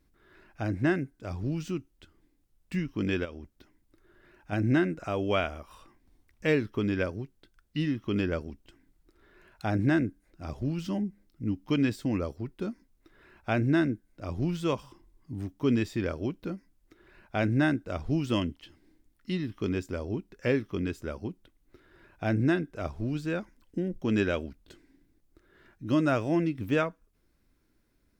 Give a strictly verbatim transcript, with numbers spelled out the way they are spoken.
Annant a houzout, tu connais la route. Annant a war, elle connaît la route, il connaît la route. Annant a houzom, nous connaissons la route. Annant a houzor, vous connaissez la route. Annant a houzonch, ils connaissent la route, elles connaissent la route. Annant a houzer, on connaît la route. Gant a rannig verbe